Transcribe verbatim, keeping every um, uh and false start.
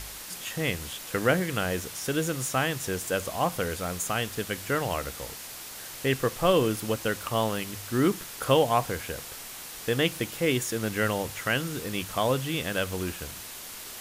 changed to recognize citizen scientists as authors on scientific journal articles. They propose what they're calling group co-authorship. They make the case in the journal Trends in Ecology and Evolution.